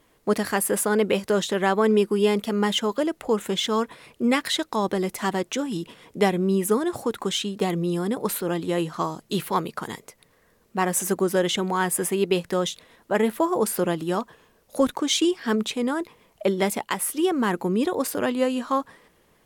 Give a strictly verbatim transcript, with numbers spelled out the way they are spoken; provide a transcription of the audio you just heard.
متخصصان بهداشت روان میگویند که مشاغل پرفشار نقش قابل توجهی در میزان خودکشی در میان استرالیایی ها ایفا می کنند. بر اساس گزارش مؤسسه بهداشت و رفاه استرالیا، خودکشی همچنان علت اصلی مرگ و میر استرالیایی ها